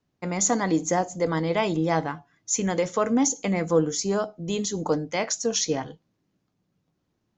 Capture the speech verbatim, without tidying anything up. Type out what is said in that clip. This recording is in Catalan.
només analitzats de manera aïllada, sinó de formes en evolució dins un context social.